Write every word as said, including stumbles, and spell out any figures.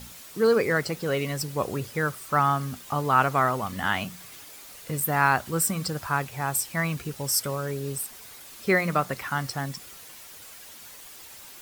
really what you're articulating is what we hear from a lot of our alumni, is that listening to the podcast, hearing people's stories, hearing about the content,